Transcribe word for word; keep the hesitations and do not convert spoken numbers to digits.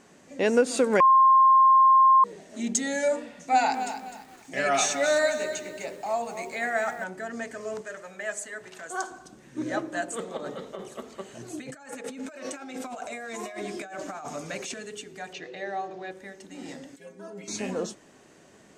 in the syringe. You do, but make sure that you get all of the air out. And I'm going to make a little bit of a mess here because, yep, that's the one. Because if you put a tummy full of air in there, you've got a problem. Make sure that you've got your air all the way up here to the end.